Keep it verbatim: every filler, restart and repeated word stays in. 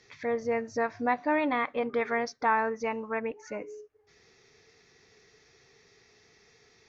versions of Macarena in different styles and remixes.